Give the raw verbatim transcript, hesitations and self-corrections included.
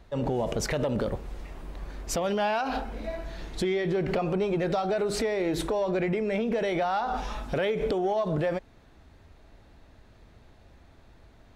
हमको वापस ख़त्म करो। समझ में आया? तो ये जो कंपनी की, तो अगर उससे इसको अगर रिडीम नहीं करेगा राइट, तो वो अब